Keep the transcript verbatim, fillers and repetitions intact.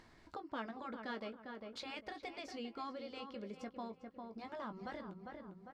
പണം കൊടുക്കാതെ ക്ഷേത്രത്തിന്റെ ശ്രീകോവിലേക്ക് വിളിച്ചപ്പോ ഞങ്ങൾ അമ്പരന്നു.